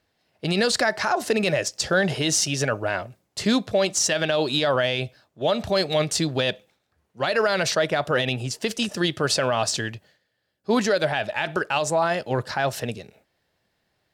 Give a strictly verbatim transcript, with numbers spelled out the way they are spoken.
And you know, Scott, Kyle Finnegan has turned his season around. two point seven oh E R A, one point one two whip, right around a strikeout per inning. He's fifty-three percent rostered. Who would you rather have, Adbert Alzolay or Kyle Finnegan?